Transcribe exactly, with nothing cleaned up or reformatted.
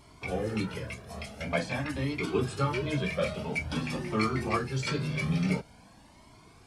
all weekend. And by Saturday, the Woodstock Music Festival is the third largest city in New York.